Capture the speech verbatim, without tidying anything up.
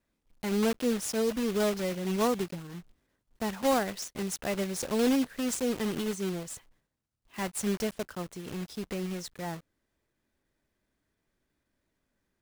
and looking so bewildered and woebegone that Horace, in spite of his own increasing uneasiness, had some difficulty in keeping his breath.